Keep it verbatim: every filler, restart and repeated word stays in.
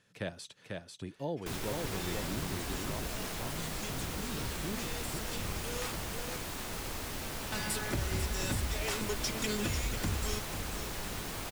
Cast, cast. We always go over the